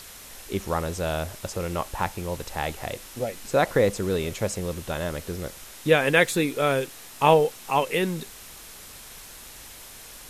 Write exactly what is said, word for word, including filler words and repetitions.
if runners are, are sort of not packing all the tag hate. Right. So that creates a really interesting little dynamic, doesn't it? Yeah, and actually, uh, I'll I'll end